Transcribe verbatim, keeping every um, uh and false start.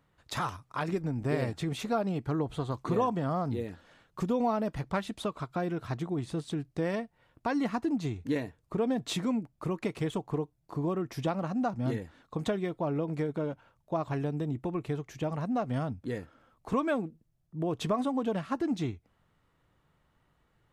자, 알겠는데 예. 지금 시간이 별로 없어서 그러면 예. 예. 그동안에 백팔십 석 가까이를 가지고 있었을 때 빨리 하든지 예. 그러면 지금 그렇게 계속 그러, 그거를 주장을 한다면 예. 검찰개혁과 언론개혁과 관련된 입법을 계속 주장을 한다면 예. 그러면 뭐 지방선거 전에 하든지